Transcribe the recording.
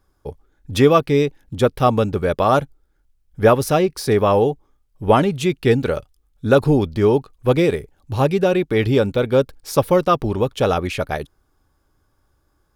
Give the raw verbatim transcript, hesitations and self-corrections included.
જેવા કે જથ્થાબંધ વેપાર, વ્યાવસાયિક સેવાઓ, વાણિજ્યિક કેન્દ્ર, લઘુ ઉદ્યોગ વગેરે ભાગીદારી પેઢી અંતર્ગત સફળતાપૂર્વક ચલાવી શકાય.